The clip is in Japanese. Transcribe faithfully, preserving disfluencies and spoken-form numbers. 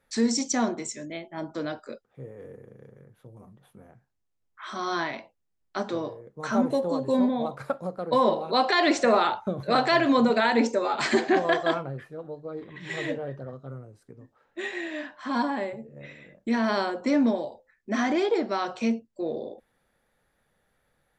通じちゃうんですよね、なんとなく。へえ、そうなんですね。はい。あと、えー、分かる韓国人はでしょ？分語も、か、分かる人を、は わかる人は、わかるものがある人は、僕は分からないですよ。僕は混ぜられたら分からないですけど。はい。えいやー、でも、慣れれば結構